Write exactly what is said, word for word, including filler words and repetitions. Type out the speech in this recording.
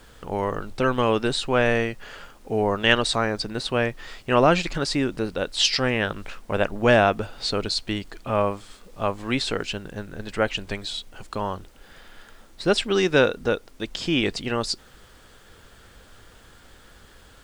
or thermo this way, or nanoscience in this way, you know, allows you to kind of see the, that strand, or that web, so to speak, of of research and, and, and the direction things have gone. So that's really the the, the key. It's, you know, it's